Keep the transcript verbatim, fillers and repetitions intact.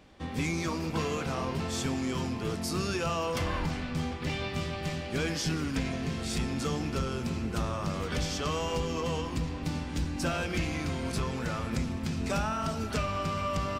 英勇波涛汹涌的自由，原是你心中瞪大的手，在迷雾中让你看懂。